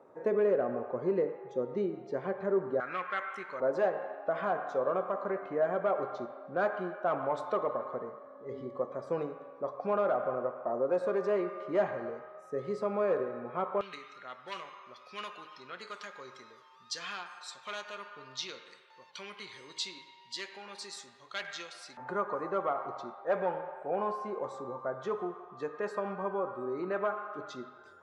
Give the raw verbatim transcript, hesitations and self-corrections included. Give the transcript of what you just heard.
ସେତେବେଳେ ରାମ କହିଲେ, ଯଦି ଯାହାଠାରୁ ଜ୍ଞାନ ପ୍ରାପ୍ତି କରାଯାଏ ତାହା ଚରଣ ପାଖରେ ଠିଆ ହେବା ଉଚିତ, ନା କି ତା ମସ୍ତକ ପାଖରେ। ଏହି କଥା ଶୁଣି ଲକ୍ଷ୍ମଣ ରାବଣର ପାଦଦେଶରେ ଯାଇ ଠିଆ ହେଲେ। ସେହି ସମୟରେ ମହାପଣ୍ଡିତ ରାବଣ ଲକ୍ଷ୍ମଣକୁ ତିନୋଟି କଥା କହିଥିଲେ, ଯାହା ସଫଳତାର ପୁଞ୍ଜି ଅଟେ। ପ୍ରଥମଟି ହେଉଛି ଯେ କୌଣସି ଶୁଭ କାର୍ଯ୍ୟ ଶୀଘ୍ର କରିଦେବା ଉଚିତ ଏବଂ କୌଣସି ଅଶୁଭ କାର୍ଯ୍ୟକୁ ଯେତେ ସମ୍ଭବ ଦୂରେଇ ନେବା ଉଚିତ।